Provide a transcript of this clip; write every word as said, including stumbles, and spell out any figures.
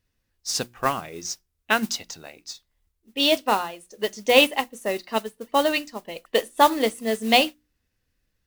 surprise and titillate. Be advised that today's episode covers the following topics that some listeners may